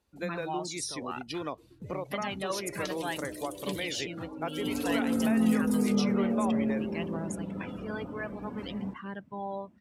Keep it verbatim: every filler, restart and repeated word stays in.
del lunghissimo digiuno protrattosi per oltre quattro mesi, addirittura meglio di Ciro Immobile.